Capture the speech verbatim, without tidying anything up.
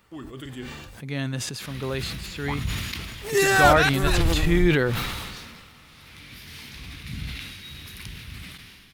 Again, this is from Galatians three. It's a guardian, it's a tutor.